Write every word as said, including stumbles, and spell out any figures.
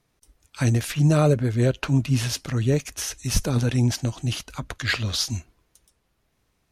Eine finale Bewertung dieses Projekts ist allerdings noch nicht abgeschlossen.